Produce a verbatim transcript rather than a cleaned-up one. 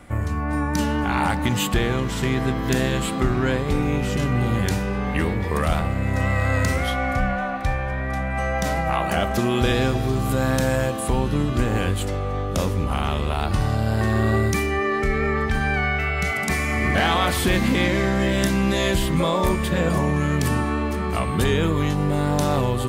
I can still see the desperation in your eyes. I'll have to live with that for the rest of my life. Now I sit here in this motel room, a million miles